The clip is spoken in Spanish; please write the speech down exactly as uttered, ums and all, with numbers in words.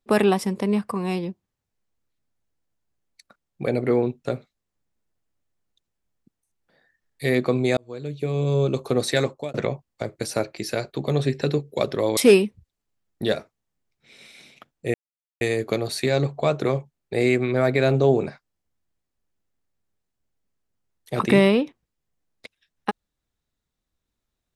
¿Qué relación tenías con ellos? Buena pregunta. Eh, con mi abuelo yo los conocí a los cuatro, para empezar. Quizás tú conociste a tus cuatro abuelos. Sí, Ya. Eh, eh, conocí a los cuatro y me va quedando una. ¿A ti? ok.